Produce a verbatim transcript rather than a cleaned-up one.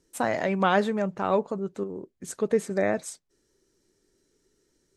essa a imagem mental quando tu escuta esse verso?